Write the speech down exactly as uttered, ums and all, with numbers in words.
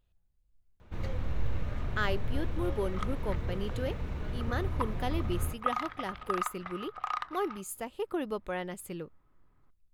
আই P অ'ত মোৰ বন্ধুৰ কোম্পানীটোৱে ইমান সোনকালে বেছি গ্ৰাহক লাভ কৰিছিল বুলি মই বিশ্বাসেই কৰিব পৰা নাছিলোঁ।